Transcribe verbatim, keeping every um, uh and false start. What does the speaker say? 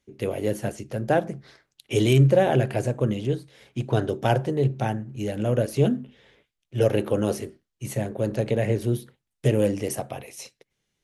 te vayas así tan tarde. Él entra a la casa con ellos y cuando parten el pan y dan la oración, lo reconocen y se dan cuenta que era Jesús, pero él desaparece.